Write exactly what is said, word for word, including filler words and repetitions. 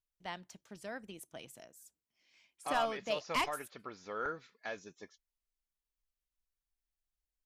them to preserve these places. So um, it's they also ex- harder to preserve as it's. Ex-